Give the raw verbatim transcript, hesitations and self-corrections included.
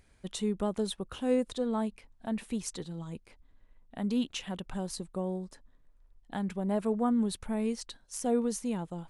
The two brothers were clothed alike and feasted alike, and each had a purse of gold, and whenever one was praised, so was the other.